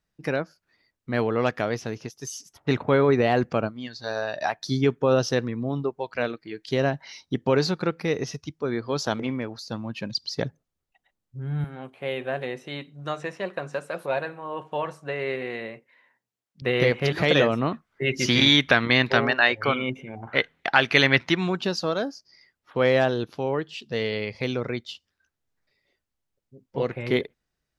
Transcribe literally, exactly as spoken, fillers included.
Minecraft me voló la cabeza. Dije, este es, este es el juego ideal para mí. O sea, aquí yo puedo hacer mi mundo, puedo crear lo que yo quiera. Y por eso creo que ese tipo de videojuegos a mí me gustan mucho en especial. Mm, ok, dale, sí. No sé si alcanzaste a jugar el modo Force de, de De Halo Halo, tres. ¿no? Sí, sí, sí. Sí, también, también Oh, ahí con... buenísimo. eh, al que le metí muchas horas fue al Forge de Halo Reach. Ok, porque